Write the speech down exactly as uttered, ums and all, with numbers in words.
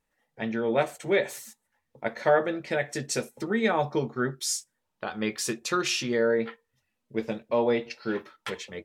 and you're left with a carbon connected to three alkyl groups. That makes it tertiary, with an O H group, which makes